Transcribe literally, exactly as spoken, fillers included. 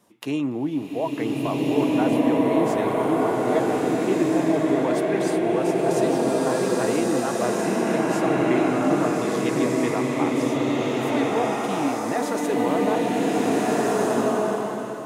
Quem o invoca em favor das violências de uma guerra, ele convocou as pessoas a se juntarem a ele na Basílica de São Pedro numa vigília pela paz. Foi bom que, nessa semana,